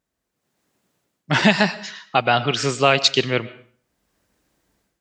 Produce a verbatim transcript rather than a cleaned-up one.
Ha, ben hırsızlığa hiç girmiyorum.